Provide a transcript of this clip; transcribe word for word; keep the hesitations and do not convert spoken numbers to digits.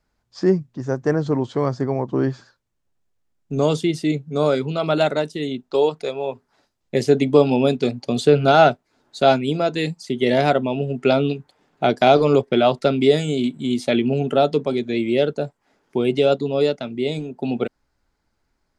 Sí, quizás tienen solución, así como tú dices. No, sí, sí, no, es una mala racha y todos tenemos ese tipo de momentos. Entonces, nada, o sea, anímate, si quieres armamos un plan acá con los pelados también y, y salimos un rato para que te diviertas. Puedes llevar a tu novia también como